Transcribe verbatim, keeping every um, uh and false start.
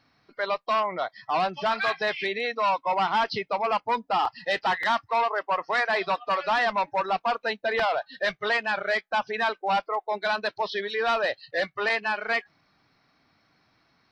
pelotón, avanzando definido. Kobayashi tomó la punta, Etagap corre por fuera y doctor Diamond por la parte interior, en plena recta final, cuatro con grandes posibilidades, en plena recta